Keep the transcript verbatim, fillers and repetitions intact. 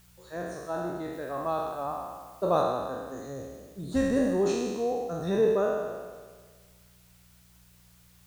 खैर खाली के पैगामात का तबादला करते हैं। ये दिन रोशनी को अंधेरे पर